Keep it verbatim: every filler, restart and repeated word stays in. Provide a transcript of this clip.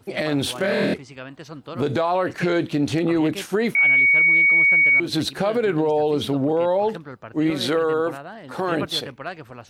In Spain, the dollar could continue its free its coveted role as the world reserve currency.